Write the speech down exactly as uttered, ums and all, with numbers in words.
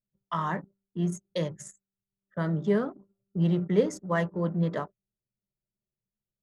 R is x. From here, we replace y coordinate of